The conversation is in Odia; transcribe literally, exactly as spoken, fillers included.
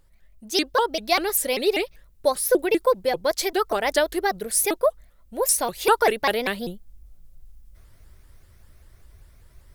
ଜୀବବିଜ୍ଞାନ ଶ୍ରେଣୀରେ ପଶୁଗୁଡ଼ିକୁ ବ୍ୟବଚ୍ଛେଦ କରାଯାଉଥିବା ଦୃଶ୍ୟକୁ ମୁଁ ସହ୍ୟ କରିପାରେ ନାହିଁ।